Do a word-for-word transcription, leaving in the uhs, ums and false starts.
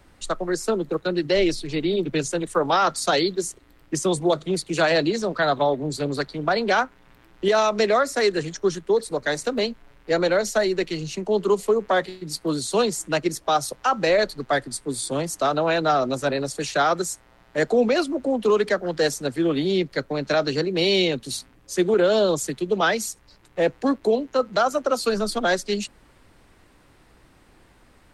está conversando, trocando ideias, sugerindo, pensando em formatos, saídas, que são os bloquinhos que já realizam o carnaval há alguns anos aqui em Maringá. E a melhor saída, a gente cogitou outros locais também, e a melhor saída que a gente encontrou foi o Parque de Exposições, naquele espaço aberto do Parque de Exposições, tá? Não é na, nas arenas fechadas, é com o mesmo controle que acontece na Vila Olímpica, com entrada de alimentos, segurança e tudo mais, é por conta das atrações nacionais que a gente